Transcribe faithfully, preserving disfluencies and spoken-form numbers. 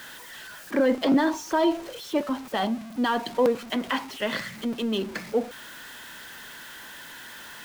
Roedd yna saith llygoden nad oedd yn edrych yn unig o